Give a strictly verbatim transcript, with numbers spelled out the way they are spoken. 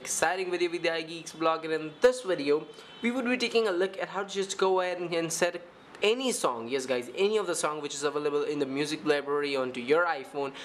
Exciting video with the iGeeks blog, and in this video we would be taking a look at how to just go ahead and set any song, yes guys, any of the song which is available in the music library onto your iPhone,